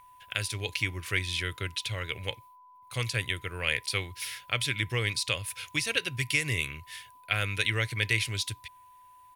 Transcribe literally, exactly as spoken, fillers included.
as to what keyword phrases you're going to target and what content you're going to write. So absolutely brilliant stuff. We said at the beginning um, that your recommendation was to